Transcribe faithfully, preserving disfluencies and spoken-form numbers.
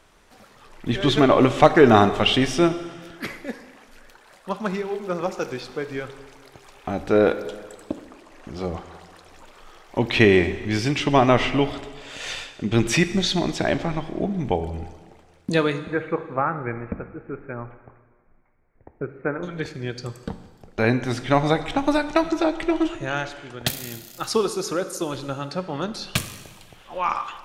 Nicht bloß meine olle Fackel in der Hand, verstehst du? Mach mal hier oben das Wasser dicht bei dir. Warte. So. Okay, wir sind schon mal an der Schlucht. Im Prinzip müssen wir uns ja einfach nach oben bauen. Ja, aber in der Schlucht waren wir nicht, das ist es ja. Das ist eine undefinierte. Da hinten ist Knochensack, Knochensack, Knochensack, Knochensack. Ja, ich will übernehmen. Ach so, das ist Redstone, was ich in der Hand habe. Moment. Aua.